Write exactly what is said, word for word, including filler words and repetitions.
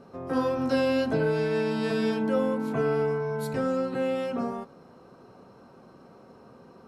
Om det dröjer då frön ska lena.